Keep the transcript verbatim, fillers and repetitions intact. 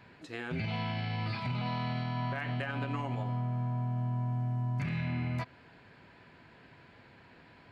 ten, back down to normal.